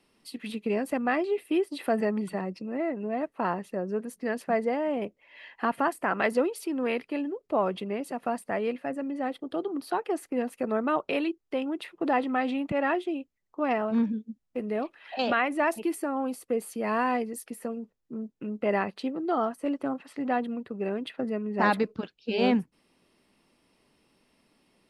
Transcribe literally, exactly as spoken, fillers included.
Esse tipo de criança é mais difícil de fazer amizade, não é? Não é fácil. As outras crianças fazem é afastar, mas eu ensino ele que ele não pode, né, se afastar e ele faz amizade com todo mundo. Só que as crianças que é normal, ele tem uma dificuldade mais de interagir com ela, Uhum. entendeu? É, Mas as que são especiais, as que são im- imperativas, nossa, ele tem uma facilidade muito grande de fazer amizade sabe com por quê? criança.